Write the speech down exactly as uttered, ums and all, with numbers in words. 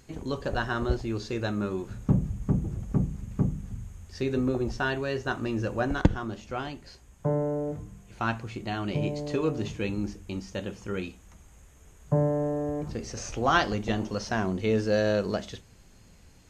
Look at the hammers, you'll see them move. See them moving sideways? That means that when that hammer strikes, if I push it down, it hits two of the strings instead of three. So it's a slightly gentler sound. Here's a, let's just